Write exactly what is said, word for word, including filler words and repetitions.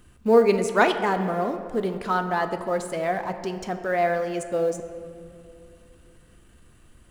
Morgan is right, Admiral, put in Conrad the Corsair, acting temporarily as Beau's